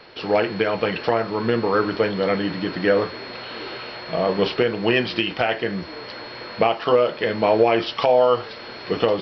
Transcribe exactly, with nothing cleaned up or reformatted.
Just writing down things, trying to remember everything that I need to get together. Uh, I'm going to spend Wednesday packing my truck and my wife's car because